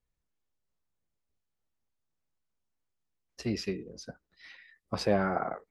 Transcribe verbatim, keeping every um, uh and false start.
Sí, sí, o sea, o sea,